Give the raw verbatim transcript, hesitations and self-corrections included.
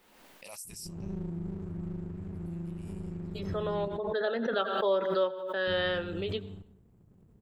è la stessa idea. Sì, sono completamente d'accordo. Eh, mi, ri-